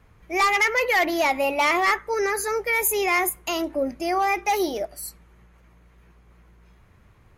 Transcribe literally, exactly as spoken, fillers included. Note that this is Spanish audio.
La gran mayoría de las vacunas son crecidas en cultivo de tejidos.